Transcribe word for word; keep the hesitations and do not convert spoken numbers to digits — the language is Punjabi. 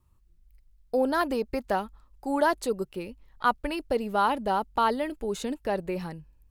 ਉਨ੍ਹਾਂ ਦੇ ਪਿਤਾ ਕੂੜਾ ਚੁਗ ਕੇ ਆਪਣੇ ਪਰਿਵਾਰ ਦਾ ਪਾਲਣ ਪੋਸ਼ਣ ਕਰਦੇ ਹਨ।